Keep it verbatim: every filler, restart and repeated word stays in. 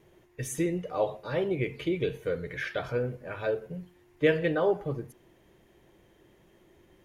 Es sind auch einige kegelförmige Stacheln erhalten, deren genaue Position